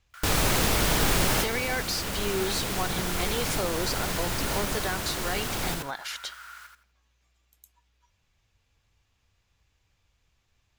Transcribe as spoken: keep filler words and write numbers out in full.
Diriart's views won him many foes on both the Orthodox right and left.